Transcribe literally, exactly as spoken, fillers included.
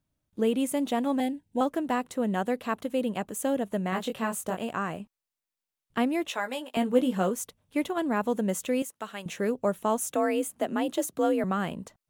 Ladies and gentlemen, welcome back to another captivating episode of the Magicast dot A I. I'm your charming and witty host, here to unravel the mysteries behind true or false stories that might just blow your mind.